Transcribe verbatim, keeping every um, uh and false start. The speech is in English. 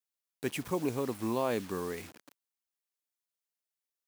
But you probably heard of library.